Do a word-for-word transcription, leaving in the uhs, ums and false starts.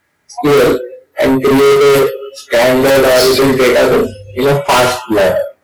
scale and create a standard origin data in a fast manner.